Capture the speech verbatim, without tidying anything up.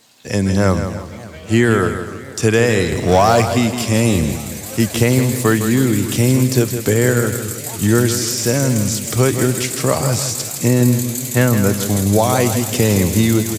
in Him. Here today, why He came. He came for you. He came to bear your sins. Put your trust in Him. That's why He came. He